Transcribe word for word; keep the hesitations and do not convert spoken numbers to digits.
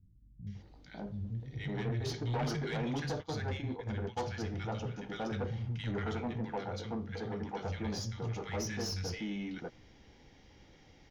Es, no se ven muchas cosas aquí, entre postres y platos principales, que yo creo que son importantes, son exportaciones de otros países así.